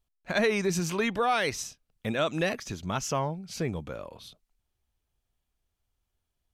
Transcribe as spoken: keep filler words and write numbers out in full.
Hey, this is Lee Brice, and up next is my song, Single Bells.